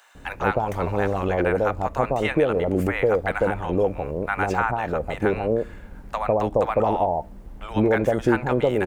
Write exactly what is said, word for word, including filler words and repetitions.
อันกลางของโรงแรมเราเลยนะครับเพราะตอนเที่ยงเรามีบุฟเฟ่ครับเป็นอาหารรวมของนานาชาติเลยครับมีทั้งตะวันตกตะวันออกรวมกันสี่ท่านก็มี